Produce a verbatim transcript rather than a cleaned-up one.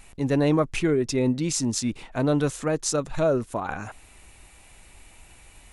in the name of purity and decency and under threats of hellfire.